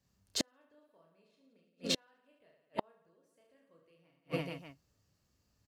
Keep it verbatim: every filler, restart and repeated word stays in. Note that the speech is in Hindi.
चार दो फॉर्मेशन में चार हिटर और दो सेटर होते हैं।